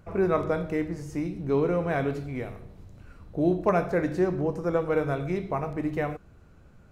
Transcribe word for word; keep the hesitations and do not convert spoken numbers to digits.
നടത്താൻ K P C C ഗൗരവമായി ആലോചിക്കുകയാണ്. കൂപ്പൺ അച്ചടിച്ച് ബൂത്ത് തലം വരെ നൽകി പണം പിരിക്കാം.